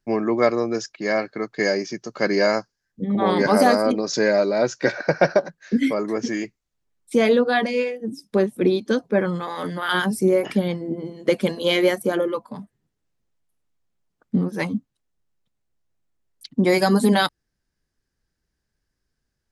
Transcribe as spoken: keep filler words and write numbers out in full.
como un lugar donde esquiar. Creo que ahí sí tocaría como No, o viajar sea, a, sí, no sé, a Alaska o algo así. sí hay lugares pues fritos, pero no, no así de que, de que nieve así a lo loco. No sé. Yo digamos una,